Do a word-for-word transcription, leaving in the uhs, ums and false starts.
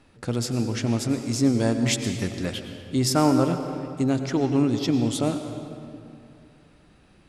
karısının boşamasına izin vermiştir dediler. İsa onlara inatçı olduğunuz için Musa